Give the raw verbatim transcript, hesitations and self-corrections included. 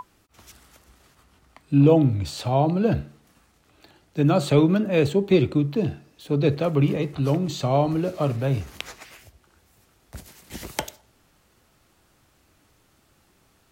Langsamle. Denne saumen er så pirkute, så dette blir et langsamle arbeid.